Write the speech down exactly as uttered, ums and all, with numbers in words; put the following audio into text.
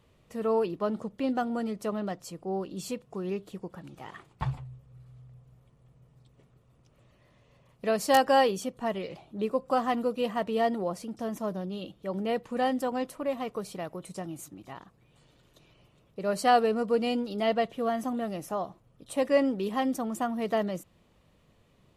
트로 이번 국빈 방문 일정을 마치고 이십구 일 귀국합니다. 러시아가 이십팔 일 미국과 한국이 합의한 워싱턴 선언이 영내 불안정을 초래할 것이라고 주장했습니다. 러시아 외무부는 이날 발표한 성명에서 최근 미한 정상회담에서